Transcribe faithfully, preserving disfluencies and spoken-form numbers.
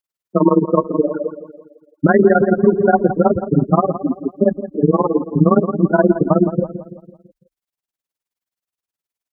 Someone talked about maybe I can think about the drugs and parties to test the line for nineteen days of